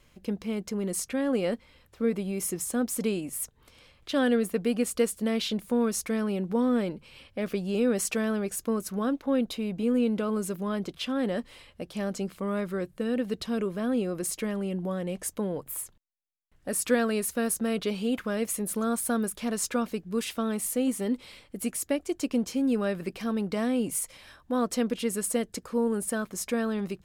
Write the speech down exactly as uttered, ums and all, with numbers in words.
compared to in Australia through the use of subsidies. China is the biggest destination for Australian wine. Every year, Australia exports one point two billion dollars of wine to China, accounting for over a third of the total value of Australian wine exports. Australia's first major heatwave since last summer's catastrophic bushfire season is expected to continue over the coming days. While temperatures are set to cool in South Australia and Victoria,